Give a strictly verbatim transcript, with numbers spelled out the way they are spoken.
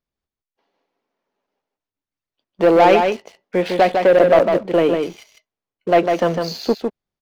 The light reflected about the place, like some super